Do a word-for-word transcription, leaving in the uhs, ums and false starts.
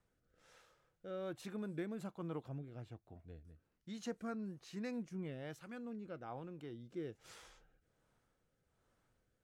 어, 지금은 뇌물 사건으로 감옥에 가셨고 네, 네. 이 재판 진행 중에 사면 논의가 나오는 게 이게